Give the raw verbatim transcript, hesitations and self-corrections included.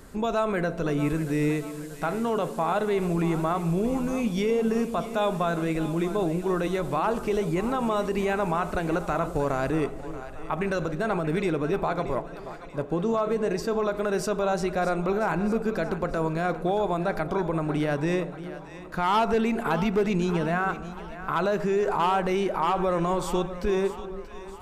ஒன்பதாம் இடத்துல இருந்து தன்னோட பார்வை மூலியமா மூணு ஏழு பத்தாம் பார்வைகள் மூலியமா உங்களுடைய வாழ்க்கையில என்ன மாதிரியான மாற்றங்களை தரப்போறாரு அப்படின்றத பத்தி தான் நம்ம இந்த வீடியோல பத்தி பார்க்க போறோம். இந்த பொதுவாகவே இந்த ரிஷப லக்ன ரிஷப ராசிக்கார அன்பர்கள் அன்புக்கு கட்டுப்பட்டவங்க, கோபம் வந்தா கண்ட்ரோல் பண்ண முடியாது, காதலின் அதிபதி நீங்க தான், அழகு ஆடை ஆபரணம் சொத்து